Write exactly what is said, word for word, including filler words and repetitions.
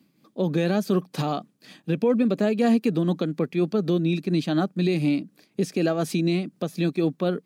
और गहरा सुर्ख था। रिपोर्ट में बताया गया है कि दोनों कनपट्टियों पर दो नील के निशानात मिले हैं। इसके अलावा सीने, पसलियों के ऊपर